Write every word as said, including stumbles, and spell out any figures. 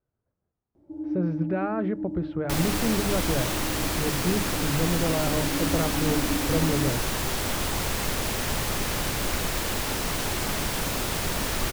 se zdá, že popisuje, a myslím, že tak je, že duch zemřelého opravdu promluvil.